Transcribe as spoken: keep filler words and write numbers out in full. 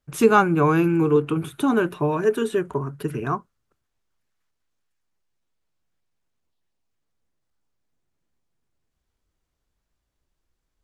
같이 간 여행으로 좀 추천을 더 해주실 것 같으세요?